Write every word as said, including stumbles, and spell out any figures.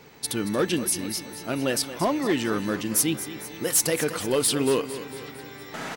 to emergencies, unless hunger is your emergency. Let's take a closer look.